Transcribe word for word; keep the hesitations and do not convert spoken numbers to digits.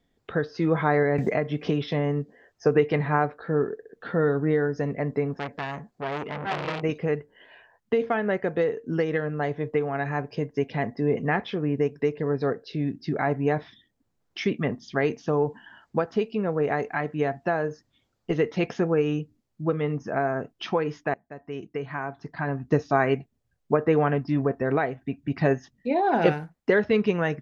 pursue higher ed- education so they can have car- careers and, and things like that, right? And, and then they could, they find like a bit later in life, if they want to have kids, they can't do it naturally. They they can resort to to I V F treatments, right? So what taking away I, I V F does is it takes away women's uh, choice that that they they have to kind of decide what they want to do with their life, Be- because yeah. if they're thinking like